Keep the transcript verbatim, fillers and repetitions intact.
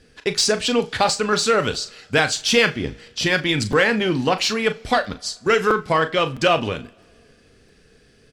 exceptional customer service. That's Champion. Champion's brand new luxury apartments, River Park of Dublin.